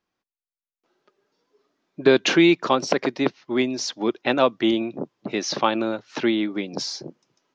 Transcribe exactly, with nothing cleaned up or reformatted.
The three consecutive wins would end up being his final three wins.